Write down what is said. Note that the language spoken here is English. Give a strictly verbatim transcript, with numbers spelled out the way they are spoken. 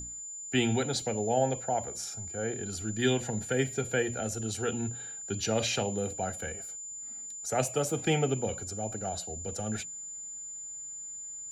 being witnessed by the law and the prophets. Okay, it is revealed from faith to faith, as it is written, the just shall live by faith. So that's, that's the theme of the book. It's about the gospel. But to understand